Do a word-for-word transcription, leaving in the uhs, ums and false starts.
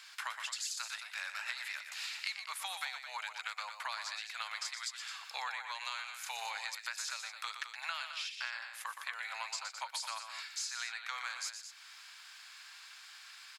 approach to studying their behaviour. Even before being awarded the Nobel Prize in Economics, he was already well known for his best-selling book Nudge and for appearing alongside pop star Selena Gomez.